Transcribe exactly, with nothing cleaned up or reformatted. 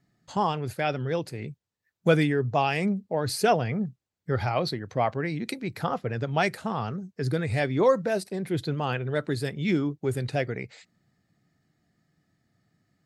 Han with Fathom Realty, whether you're buying or selling your house or your property, you can be confident that Mike Hahn is going to have your best interest in mind and represent you with integrity.